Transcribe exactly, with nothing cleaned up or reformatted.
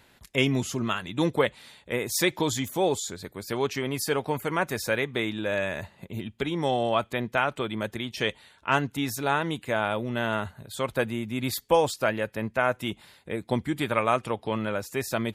e i musulmani. Dunque, eh, se così fosse, se queste voci venissero confermate, sarebbe il, il primo attentato di matrice anti-islamica, una sorta di, di risposta agli attentati eh, compiuti tra l'altro con la stessa metodologia